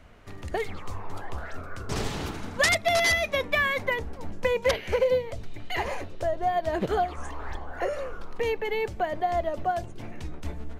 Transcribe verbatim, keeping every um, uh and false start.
Banana bus. Beepity banana bus.